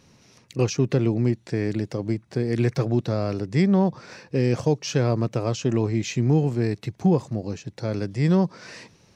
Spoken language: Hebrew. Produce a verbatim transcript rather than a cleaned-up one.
הרשות הלאומית לתרבות, לתרבות הלדינו, חוק שהמטרה שלו היא שימור וטיפוח מורשת הלדינו.